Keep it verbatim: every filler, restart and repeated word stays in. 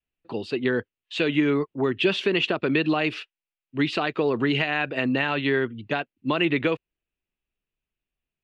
that you're, so you were just finished up a midlife recycle or rehab, and now you're, you got money to go